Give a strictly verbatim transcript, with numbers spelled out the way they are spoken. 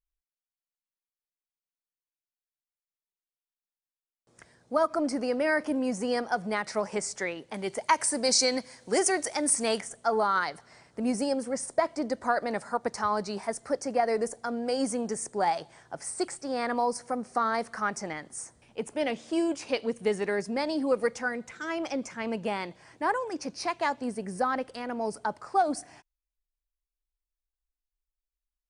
Welcome to the American Museum of Natural History and its exhibition, Lizards and Snakes Alive. The museum's respected Department of Herpetology has put together this amazing display of sixty animals from five continents. It's been a huge hit with visitors, many who have returned time and time again, not only to check out these exotic animals up close,